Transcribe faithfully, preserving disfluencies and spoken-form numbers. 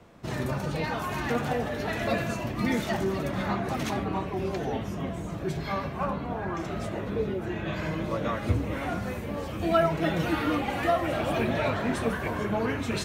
Well, I don't think people know it.